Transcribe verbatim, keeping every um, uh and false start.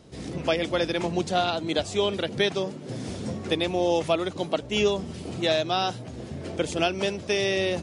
Un país al cual le tenemos mucha admiración, respeto, tenemos valores compartidos y además personalmente